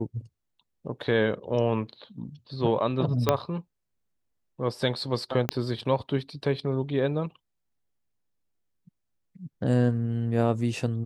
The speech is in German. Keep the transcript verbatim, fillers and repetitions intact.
Okay, und so andere Sachen? Was denkst du, was könnte sich noch durch die Technologie ändern? Ähm, ja, wie schon